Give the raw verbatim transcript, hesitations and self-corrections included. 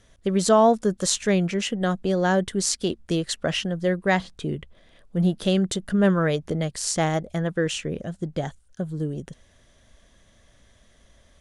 They resolved that the stranger should not be allowed to escape the expression of their gratitude when he came to commemorate the next sad anniversary of the death of Louis the